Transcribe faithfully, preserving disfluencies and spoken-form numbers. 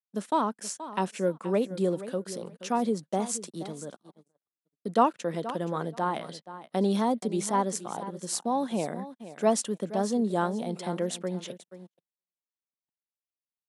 The fox, after a great deal of coaxing, tried his best to eat a little. The doctor had put him on a diet, and he had to be satisfied with a small hare dressed with a dozen young and tender spring chickens.